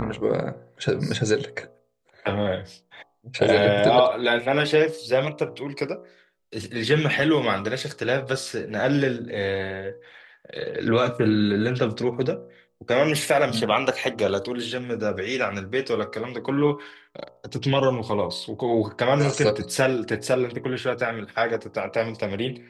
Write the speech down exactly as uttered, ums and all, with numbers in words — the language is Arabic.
مش بقى مش ه- مش هزلك. تمام. مش هزلك اه آه، متقلقش. لان انا شايف زي ما انت بتقول كده، الجيم حلو ما عندناش اختلاف، بس نقلل آه، آه، الوقت اللي انت بتروحه ده. وكمان مش فعلا مش هيبقى عندك حجة لا تقول الجيم ده بعيد عن البيت ولا الكلام ده كله. تتمرن وخلاص، وك- وكمان ممكن بالظبط. تتسل تتسلى انت كل شوية تعمل حاجة، تتع- تعمل تمارين.